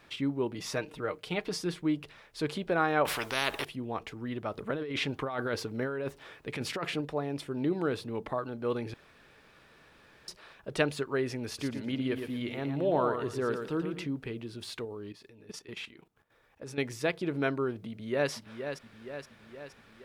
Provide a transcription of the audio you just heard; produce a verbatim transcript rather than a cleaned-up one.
will be sent throughout campus this week, so keep an eye out for that if you want to read about the renovation progress of Meredith, the construction plans for numerous new apartment buildings, attempts at raising the student media fee, and more, as there are thirty-two pages of stories in this issue. As an executive member of D B S, D B S, D B S, D B S,